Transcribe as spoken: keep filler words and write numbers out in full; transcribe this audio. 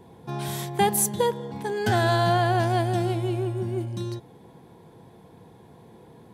that split the night.